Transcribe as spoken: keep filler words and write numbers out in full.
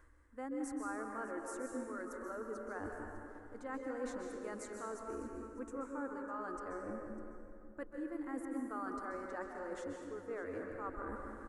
Then the squire muttered certain words below his breath, ejaculations against Crosby, which were hardly voluntary. But even as involuntary ejaculations were very improper.